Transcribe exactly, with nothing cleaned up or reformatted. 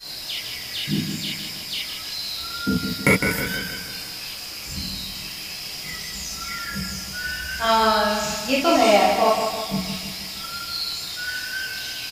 हाँ ये तो है यार।